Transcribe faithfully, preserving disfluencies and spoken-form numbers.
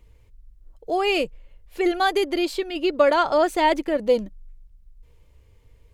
ओए, फिल्मा दे द्रिश्श मिगी बड़ा असैह्ज करदे न।